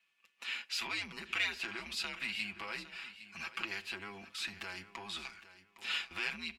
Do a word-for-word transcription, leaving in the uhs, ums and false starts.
Svojim nepriateľom sa vyhýbaj a na priateľov si daj pozor. Verný